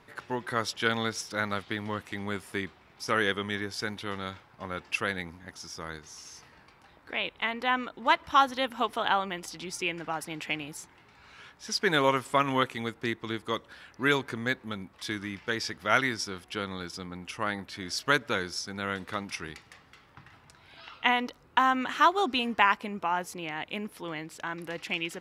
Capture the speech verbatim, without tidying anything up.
broadcast journalist, and I've been working with the Sarajevo Media Center on a on a training exercise. Great. And um, what positive, hopeful elements did you see in the Bosnian trainees? It's just been a lot of fun working with people who've got real commitment to the basic values of journalism and trying to spread those in their own country. And um, how will being back in Bosnia influence um, the trainees'